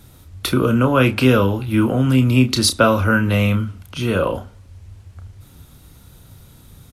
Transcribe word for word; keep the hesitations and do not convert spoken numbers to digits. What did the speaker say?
To annoy Gil, you only need to spell her name Jill.